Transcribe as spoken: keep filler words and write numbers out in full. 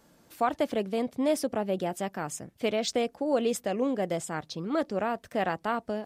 foarte frecvent nesupravegheați acasă. Firește, cu o listă lungă de sarcini, măturat, cărat apă,